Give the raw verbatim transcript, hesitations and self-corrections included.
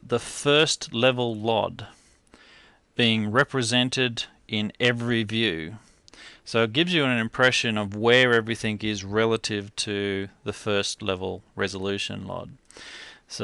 the first level L O D being represented in every view. So it gives you an impression of where everything is relative to the first level resolution L O D.